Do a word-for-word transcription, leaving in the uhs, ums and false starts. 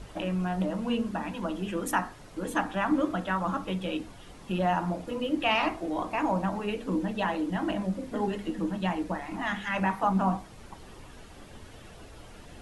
Em để nguyên bản như vậy, chỉ rửa sạch rửa sạch ráo nước và cho vào hấp cho chị. Thì một cái miếng cá của cá hồi Na Uy thường nó dày, nếu mà em mua khúc đuôi thì thường nó dày khoảng hai ba phân thôi.